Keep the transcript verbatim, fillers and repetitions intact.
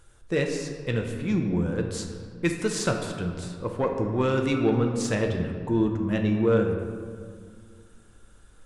This, in a few words, is the substance of what the worthy woman said in a good many words.